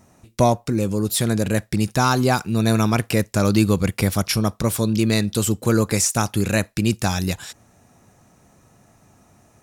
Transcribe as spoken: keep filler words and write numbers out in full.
hop, l'evoluzione del rap in Italia. Non è una marchetta, lo dico perché faccio un approfondimento su quello che è stato il rap in Italia